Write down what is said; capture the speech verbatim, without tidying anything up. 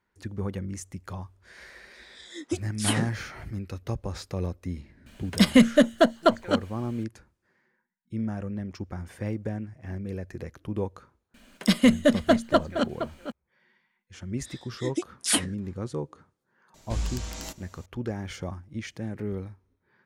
Tudjuk be, hogy a misztika nem más, mint a tapasztalati tudás. Akkor valamit immáron nem csupán fejben, elméletileg tudok, hanem tapasztalatból. És a misztikusok mindig azok, akiknek a tudása Istenről